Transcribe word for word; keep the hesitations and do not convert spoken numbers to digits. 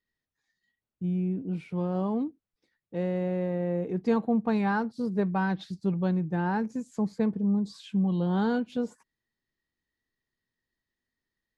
E o João, é, eu tenho acompanhado os debates de urbanidades, são sempre muito estimulantes.